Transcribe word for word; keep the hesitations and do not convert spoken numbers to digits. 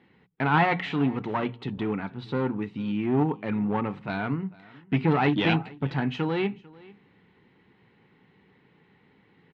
And I actually would like to do an episode with you and one of them, because I yeah. think potentially